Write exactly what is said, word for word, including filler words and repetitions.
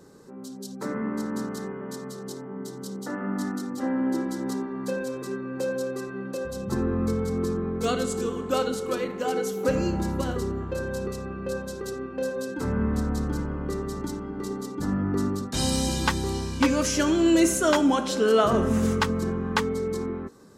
God is good, God is great, God is faithful. You have shown me so much love.